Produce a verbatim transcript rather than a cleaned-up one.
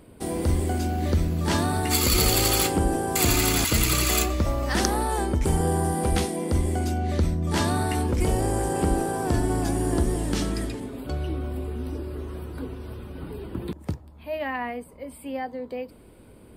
It's the other day.